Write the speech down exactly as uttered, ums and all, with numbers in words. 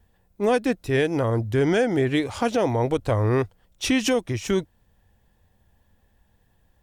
ngade te nang deme meri hajang mangbotang chijo kishu